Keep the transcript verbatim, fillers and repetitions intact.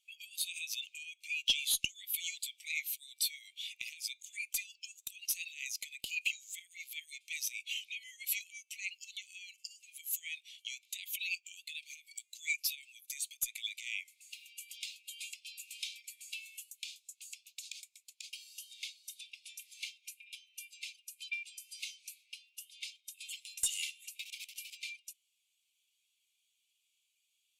It also has an R P G story for you to play through too. It has a great deal of content that is going to keep you very, very busy. No matter if you are playing on your own or with a friend, you definitely are going to have a great time with this particular game.